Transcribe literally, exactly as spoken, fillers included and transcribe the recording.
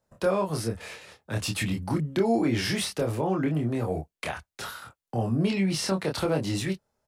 quatorze, intitulé Goutte d'eau, et juste avant le numéro quatre. En mille huit cent quatre-vingt-dix-huit,